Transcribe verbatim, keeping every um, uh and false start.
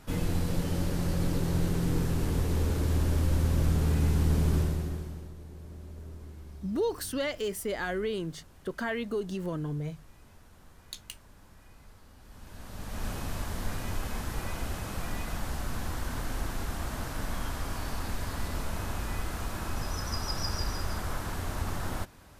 Books where Ese arrange to carry go give Onome.